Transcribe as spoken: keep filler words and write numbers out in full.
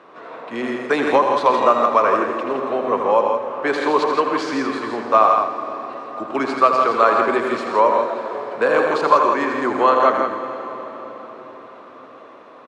que tem voto consolidado na Paraíba, que não compra voto, pessoas que não precisam se juntar com polícias tradicionais em benefício próprio, né? O conservadorismo e o Van Cagu.